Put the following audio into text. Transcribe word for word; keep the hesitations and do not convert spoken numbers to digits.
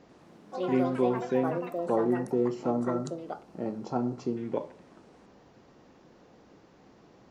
Lim Bo Seng, Paulin Tay Straughan and Chan Chin Bock.